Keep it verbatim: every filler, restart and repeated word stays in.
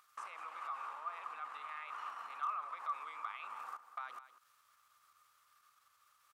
Xem luôn cái cần của S mười lăm G hai thì nó là một cái cần nguyên bản và